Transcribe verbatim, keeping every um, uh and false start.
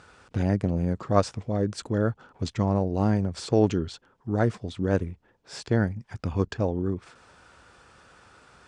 Diagonally across the wide square was drawn a line of soldiers, rifles ready, staring at the hotel roof.